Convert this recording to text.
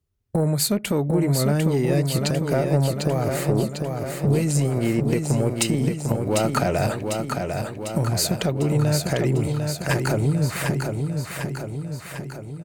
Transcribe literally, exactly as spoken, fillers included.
Omusota oguli mu langi eya kitaka omukwafu gwezingiridde ku muti ogwakala. Omusota gulina akalimi akamyufu.